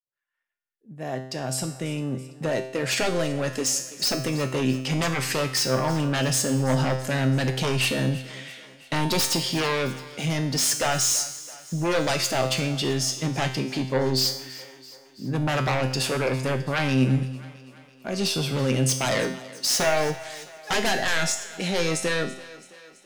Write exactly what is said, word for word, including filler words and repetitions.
that uh, something that they're struggling with is something that they can never fix, or only medicine will help them, medication. And just to hear him discuss real lifestyle changes impacting people's, the metabolic disorder of their brain, I just was really inspired. So I got asked, hey, is there